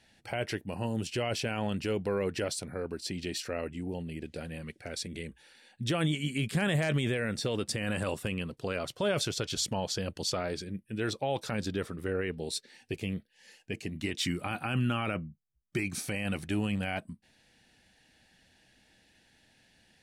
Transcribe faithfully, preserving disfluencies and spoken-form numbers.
Patrick Mahomes, Josh Allen, Joe Burrow, Justin Herbert, C J Stroud. You will need a dynamic passing game. John, you, you kind of had me there until the Tannehill thing in the playoffs. Playoffs are such a small sample size, and, and there's all kinds of different variables that can that can get you. I, I'm not a big fan of doing that.